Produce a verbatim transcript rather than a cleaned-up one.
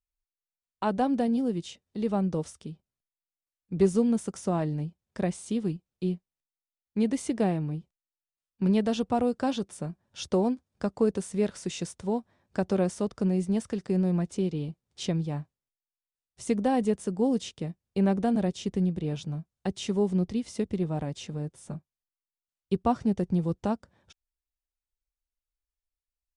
Адам Данилович Левандовский. Безумно сексуальный, красивый и недосягаемый. Мне даже порой кажется, что он какое-то сверхсущество, которое соткано из несколько иной материи, чем я. Всегда одет с иголочки, иногда нарочито небрежно, отчего внутри все переворачивается. И пахнет от него так,